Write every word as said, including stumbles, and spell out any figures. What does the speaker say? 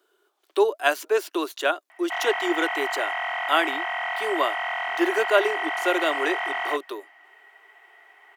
तो ॲस्बेस्टोसच्या उच्च तीव्रतेच्या आणि किंवा दीर्घकालीन उत्सर्गामुळे उद्भवतो.